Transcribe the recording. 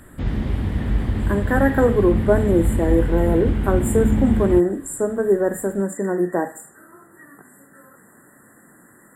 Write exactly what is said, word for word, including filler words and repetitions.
Encara que el grup va néixer a Israel, els seus components són de diverses nacionalitats.